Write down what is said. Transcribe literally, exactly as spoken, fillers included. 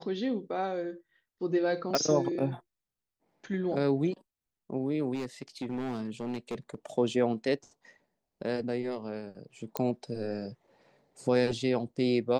projet ou pas euh, pour des vacances Alors, euh, euh, plus loin? euh, oui, oui, oui, effectivement, euh, j'en ai quelques projets en tête. Euh, d'ailleurs, euh, je compte euh, voyager en Pays-Bas